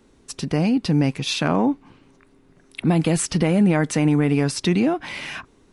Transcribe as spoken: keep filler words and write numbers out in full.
today to make a show. My guest today in the Art Zany Radio studio